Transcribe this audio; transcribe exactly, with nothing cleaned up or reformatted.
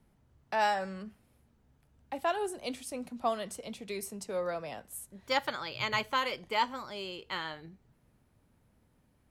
um, I thought it was an interesting component to introduce into a romance. Definitely. And I thought it definitely, um,